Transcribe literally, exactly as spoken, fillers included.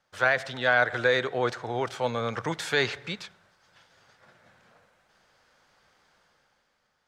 Vijftien jaar geleden ooit gehoord van een roetveegpiet?